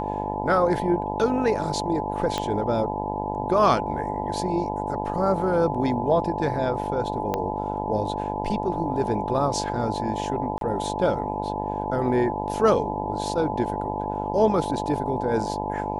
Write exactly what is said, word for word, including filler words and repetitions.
Now, if you'd only ask me a question about gardening, you see, the proverb we wanted to have, first of all, was people who live in glass houses shouldn't throw stones. Only throw was so difficult, almost as difficult as